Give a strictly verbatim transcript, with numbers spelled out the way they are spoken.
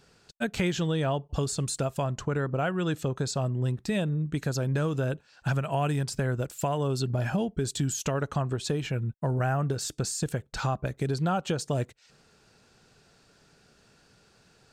Occasionally, I'll post some stuff on Twitter, but I really focus on LinkedIn because I know that I have an audience there that follows, and my hope is to start a conversation around a specific topic. It is not just like,